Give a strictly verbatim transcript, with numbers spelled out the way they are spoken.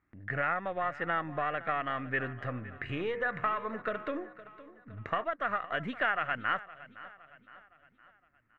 ग्रामवासिनां बालकानां विरुद्धं भेदभावं कर्तुं भवतः अधिकारः नास्ति।